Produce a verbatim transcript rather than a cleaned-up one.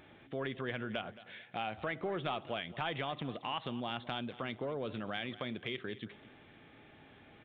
forty-three hundred Ducks. Uh, Frank Gore's not playing. Ty Johnson was awesome last time that Frank Gore wasn't around. He's playing the Patriots, who